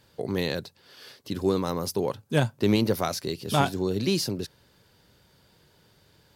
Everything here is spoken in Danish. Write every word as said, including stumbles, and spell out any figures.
med, at dit hoved er meget, meget stort. Ja. Det mente jeg faktisk ikke. Jeg synes, Nej. dit hoved er lige som det